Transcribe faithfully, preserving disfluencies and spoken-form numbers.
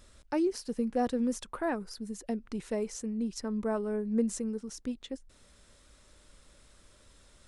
I used to think that of Mister Kraus with his empty face and neat umbrella and mincing little speeches.